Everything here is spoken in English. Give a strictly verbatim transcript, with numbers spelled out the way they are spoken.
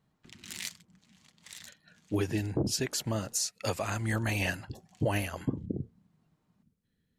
Within six months of I'm Your Man, Wham!